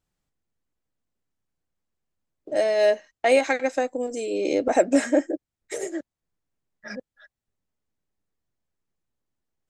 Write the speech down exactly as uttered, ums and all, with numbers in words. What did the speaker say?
آه، اي حاجه فيها كوميدي بحبها.